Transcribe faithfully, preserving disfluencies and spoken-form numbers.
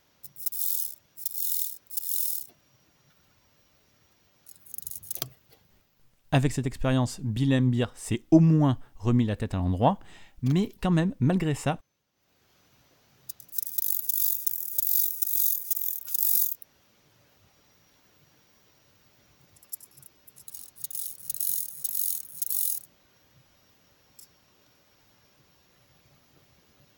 Avec cette expérience, Bill Laimbeer s'est au moins remis la tête à l'endroit, mais quand même, malgré ça,